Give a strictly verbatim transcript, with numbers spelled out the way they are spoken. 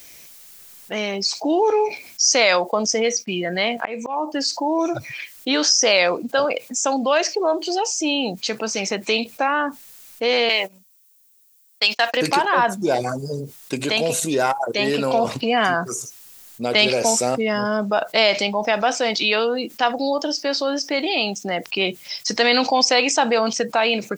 é, escuro, céu, quando você respira, né? Aí volta escuro e o céu. Então, são dois quilômetros assim. Tipo assim, você tem que estar... Tá, é, tem que estar tá preparado. Tem que confiar, né? Tem que tem confiar. Que, tem que no... confiar. Na tem direção. Que confiar, é, tem que confiar bastante. E eu tava com outras pessoas experientes, né? Porque você também não consegue saber onde você tá indo,